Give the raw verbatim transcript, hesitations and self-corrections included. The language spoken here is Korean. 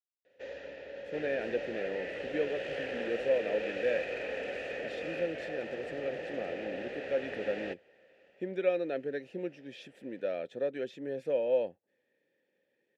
손에 안 잡히네요. 급여가 계속 밀려서 나오길래 심상치 않다고 생각했지만 이렇게까지 되다니 힘들어하는 남편에게 힘을 주고 싶습니다. 저라도 열심히 해서